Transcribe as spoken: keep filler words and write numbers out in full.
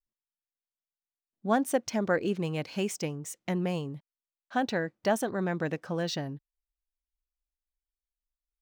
One September evening at Hastings and Maine. Hunter doesn't remember the collision.